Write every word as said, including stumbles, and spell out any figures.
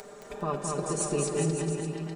parts of the state and